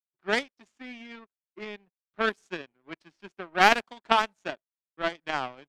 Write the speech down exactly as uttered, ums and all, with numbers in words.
great to see you in person, which is just a radical concept right now. And